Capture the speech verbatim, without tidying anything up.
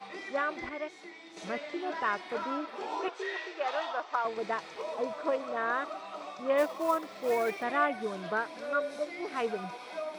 ꯌꯥꯝ ꯐꯔꯦ ꯃꯁꯤꯅ ꯇꯥꯛꯄꯗꯤ ꯑꯔꯣꯏꯕ ꯐꯥꯎꯕꯗ ꯑꯩꯈꯣꯏꯅ ꯏꯌꯔꯐꯣꯟ ꯀꯣꯔ ꯇꯔꯥ ꯌꯣꯟꯕ ꯉꯝꯒꯅꯤ ꯍꯥꯏꯕꯅꯤ꯫